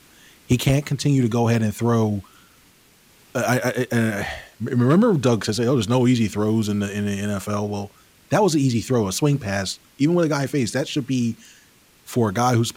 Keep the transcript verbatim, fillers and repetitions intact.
He can't continue to go ahead and throw. I, I, I remember Doug says, "Oh, there's no easy throws in the in the N F L." Well, that was an easy throw, a swing pass, even with a guy face. That should be for a guy who's